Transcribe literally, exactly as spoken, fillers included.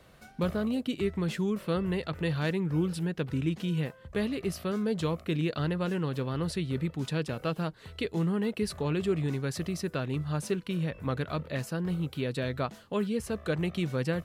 बर्तानिया की एक मशहूर फर्म ने अपने हायरिंग रूल्स में तब्दीली की है। पहले इस फर्म में जॉब के लिए आने वाले नौजवानों से ये भी पूछा जाता था कि उन्होंने किस कॉलेज और यूनिवर्सिटी से तालीम हासिल की है, मगर अब ऐसा नहीं किया जाएगा और ये सब करने की वजह